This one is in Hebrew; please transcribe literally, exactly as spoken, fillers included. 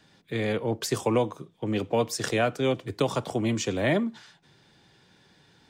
או פסיכולוג או מרפאות פסיכיאטריות בתוך התחומים שלהם,